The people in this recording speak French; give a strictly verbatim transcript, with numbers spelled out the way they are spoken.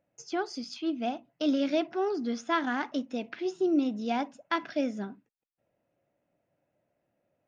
Les questions se suivaient, et les réponses de Sara étaient plus immédiates à présent.